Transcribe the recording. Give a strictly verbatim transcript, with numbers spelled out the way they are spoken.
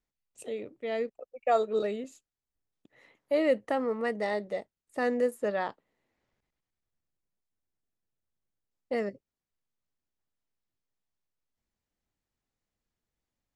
Şey, yani bir komik algılayış. Evet tamam, hadi hadi. Sende sıra. Evet.